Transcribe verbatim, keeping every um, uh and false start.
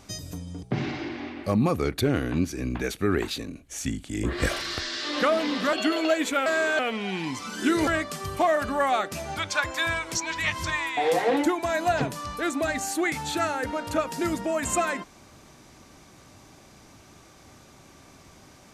A mother turns in desperation, seeking help. Congratulations! You Rick Hard Rock! Detectives Nancy! To my left is my sweet, shy, but tough newsboy side.